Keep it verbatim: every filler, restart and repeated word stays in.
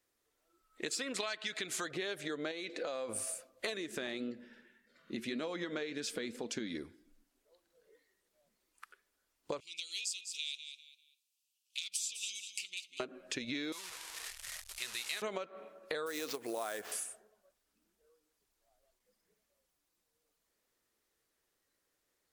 It seems like you can forgive your mate of anything if you know your mate is faithful to you. But when there isn't that absolute commitment to you in the intimate areas of life,